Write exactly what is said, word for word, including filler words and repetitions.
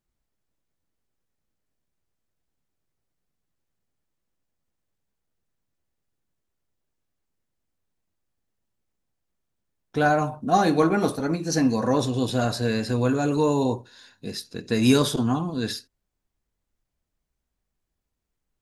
Claro, no, y vuelven los trámites engorrosos, o sea, se, se vuelve algo este, tedioso, ¿no? Es-